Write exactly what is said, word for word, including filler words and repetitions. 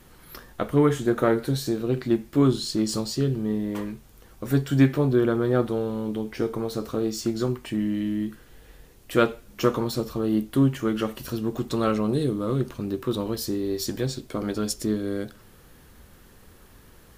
Après, ouais, je suis d'accord avec toi, c'est vrai que les pauses, c'est essentiel, mais en fait, tout dépend de la manière dont, dont tu as commencé à travailler. Si, exemple, tu, tu, as, tu as commencé à travailler tôt, tu vois, que genre qu'il te reste beaucoup de temps dans la journée, bah ouais, prendre des pauses, en vrai, c'est c'est bien, ça te permet de rester, euh,